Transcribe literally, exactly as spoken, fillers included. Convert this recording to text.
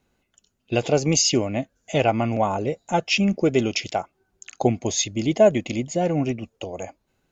La trasmissione era manuale a cinque velocità, con possibilità di utilizzare un riduttore.